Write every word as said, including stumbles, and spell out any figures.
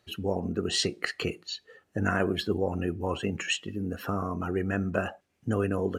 one, there were six kids, and I was the one who was interested in the farm. I remember knowing all the